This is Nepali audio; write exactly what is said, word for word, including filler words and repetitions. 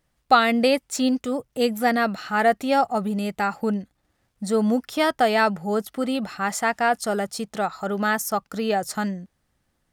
पाण्डे चिन्टू एकजना भारतीय अभिनेता हुन् जो मुख्यतया भोजपुरी भाषाका चलचित्रहरूमा सक्रिय छन्।